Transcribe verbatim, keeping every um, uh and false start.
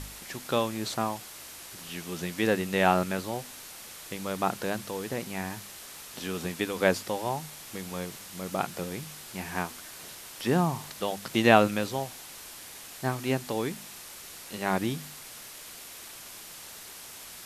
Chúc câu như sau. Je vous invite à dîner à la maison. Mình mời bạn tới ăn tối tại nhà. Je vous invite au restaurant. Mình mời mời bạn tới nhà hàng. Bien, donc dîner à la maison. Nào đi ăn tối. Nhà đi.